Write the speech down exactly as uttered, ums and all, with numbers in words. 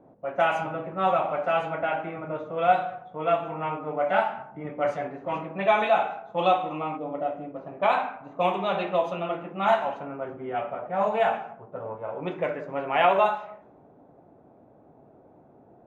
पचास मतलब कितना होगा, पचास बटा तीन मतलब सोलह, सोलह पूर्णांक दो बटा तीन परसेंट। डिस्काउंट कितने का मिला, सोलह पूर्णांक दो बटा तीन परसेंट का डिस्काउंट मिला। देखिए ऑप्शन नंबर कितना है, ऑप्शन नंबर बी आपका क्या हो गया, उत्तर हो गया। उम्मीद करते समझ में आया होगा।